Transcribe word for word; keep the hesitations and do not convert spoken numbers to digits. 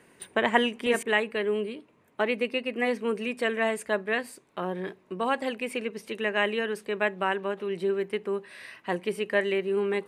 उस पर हल्की अप्लाई करूँगी। और ये देखिए कितना स्मूथली चल रहा है इसका ब्रश। और बहुत हल्की सी लिपस्टिक लगा ली और उसके बाद बाल बहुत उलझे हुए थे तो हल्की सी कर ले रही हूँ मैं